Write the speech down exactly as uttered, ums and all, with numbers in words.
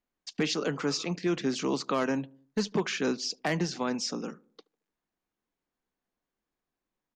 Special interests include his rose garden, his bookshelves and his wine cellar.